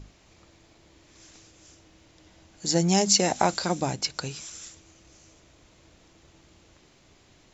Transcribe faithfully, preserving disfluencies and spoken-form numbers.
занятия акробатикой